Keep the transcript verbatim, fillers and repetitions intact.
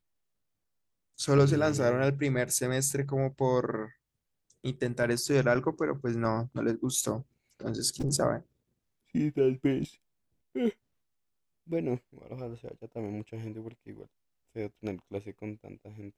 Solo se lanzaron al primer semestre como por intentar estudiar algo, pero pues no, no les gustó. Entonces, quién sabe. Sí, tal vez. Eh, Bueno, igual ojalá se vaya también mucha gente porque igual feo tener clase con tanta gente.